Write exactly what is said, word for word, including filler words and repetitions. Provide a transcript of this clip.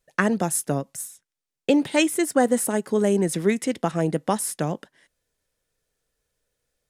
and bus stops. In places where the cycle lane is routed behind a bus stop,